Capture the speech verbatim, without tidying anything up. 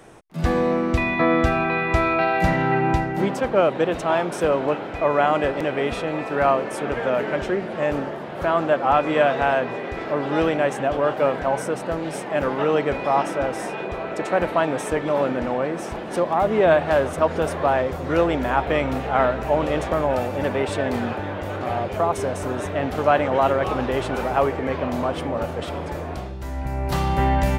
We took a bit of time to look around at innovation throughout sort of the country and found that Avia had a really nice network of health systems and a really good process to try to find the signal in the noise. So Avia has helped us by really mapping our own internal innovation uh, processes and providing a lot of recommendations about how we can make them much more efficient.